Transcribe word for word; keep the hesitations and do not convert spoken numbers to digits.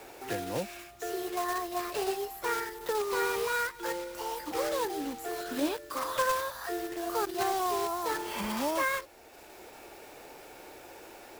ってんの？